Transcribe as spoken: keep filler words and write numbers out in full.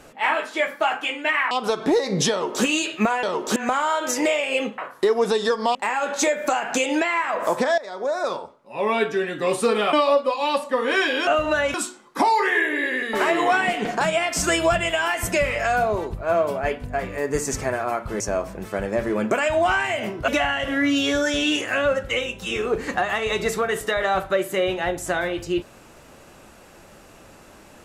Out your fucking mouth. Mom's a pig joke. Keep my joke. Mom's name. It was a your mom. Out your fucking mouth. Okay, I will. All right, Junior, go sit down. Uh, the Oscar is. Oh my. Cody. I won. I actually won an Oscar. Oh, oh, I, I. Uh, this is kind of awkward. Myself in front of everyone, but I won. God, really? Oh, thank you. I, I just want to start off by saying I'm sorry, teacher.